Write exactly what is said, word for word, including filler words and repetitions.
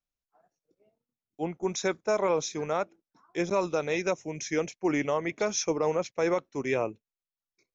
Un concepte relacionat és el d'anell de funcions polinòmiques sobre un espai vectorial.